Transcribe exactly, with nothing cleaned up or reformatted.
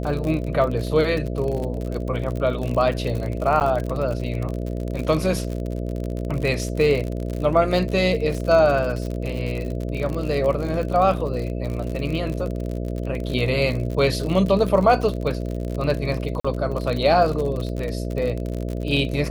algún cable suelto, por ejemplo algún bache en la entrada, cosas así, ¿no? Entonces, de este, normalmente estas, eh, digamos, de órdenes de trabajo, de, de mantenimiento, requieren pues un montón de formatos, pues donde tienes que colocar los hallazgos, de este, y tienes